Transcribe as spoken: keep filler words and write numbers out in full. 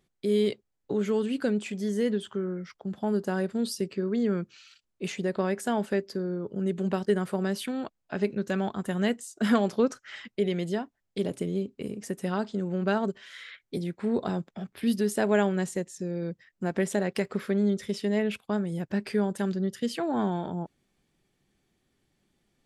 Et aujourd'hui, comme tu disais, de ce que je comprends de ta réponse, c'est que oui, heu et je suis d'accord avec ça en fait, heu, on est bombardé d'informations avec notamment internet, entre autres et les médias et la télé et et cetera qui nous bombardent et du coup, en en plus de ça, voilà, on a cette, heu, on appelle ça la cacophonie nutritionnelle, je crois, mais il y a pas que en termes de nutrition, hein, en en